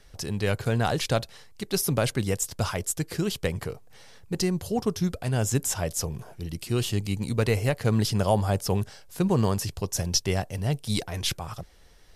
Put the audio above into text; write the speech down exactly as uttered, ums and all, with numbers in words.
In der Kölner Altstadt gibt es zum Beispiel jetzt beheizte Kirchbänke. Mit dem Prototyp einer Sitzheizung will die Kirche gegenüber der herkömmlichen Raumheizung fünfundneunzig Prozent der Energie einsparen.